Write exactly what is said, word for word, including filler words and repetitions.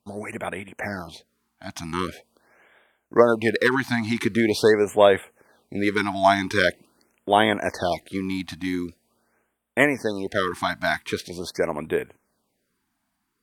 I'm going to weigh about eighty pounds. That's enough. Runner did everything he could do to save his life. In the event of a lion attack, lion attack, you need to do anything in your power to fight back, just as this gentleman did.